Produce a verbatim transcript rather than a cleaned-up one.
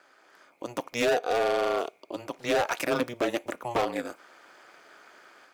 untuk dia uh, untuk dia akhirnya lebih banyak berkembang gitu.